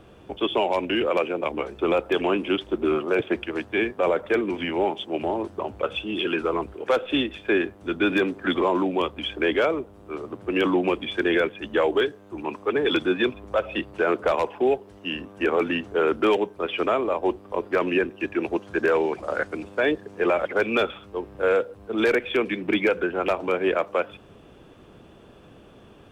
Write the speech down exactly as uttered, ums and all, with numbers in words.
se sont rendus à la gendarmerie. Cela témoigne juste de l'insécurité dans laquelle nous vivons en ce moment dans Passy et les alentours. Passy, c'est le deuxième plus grand Louma du Sénégal. Le premier Louma du Sénégal, c'est Diaoubé, tout le monde connaît. Et le deuxième, c'est Passy. C'est un carrefour qui, qui relie euh, deux routes nationales, la route transgambienne qui est une route C D A O, la R N cinq, et la R N neuf. Donc, euh, l'érection d'une brigade de gendarmerie à Passy